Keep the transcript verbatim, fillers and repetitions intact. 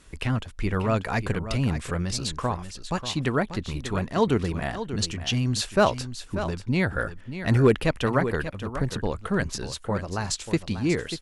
account of Peter Rugg I could obtain from Missus Croft, but she directed me to an elderly man, Mister James Felt, who lived near her, and who had kept a record of the principal occurrences for the last fifty years.